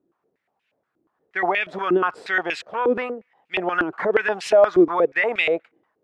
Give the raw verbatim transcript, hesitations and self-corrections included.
Their webs will not serve as clothing. Men will not cover themselves with what they make,